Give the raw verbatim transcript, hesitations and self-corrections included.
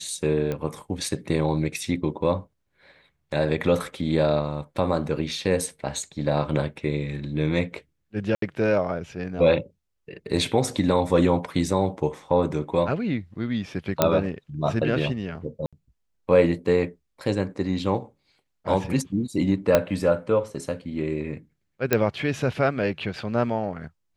se retrouve, c'était au Mexique ou quoi, et avec l'autre qui a pas mal de richesses parce qu'il a arnaqué le mec. Le directeur, ouais, c'est énorme. Ouais. Et je pense qu'il l'a envoyé en prison pour fraude ou Ah quoi. oui, oui, oui, il s'est fait Ah ouais, condamner. je C'est m'appelle bien bien. fini, hein. Ouais, il était très intelligent. Ah, En c'est... plus, lui, il était accusé à tort, c'est ça qui est... Ouais, d'avoir tué sa femme avec son amant, ouais.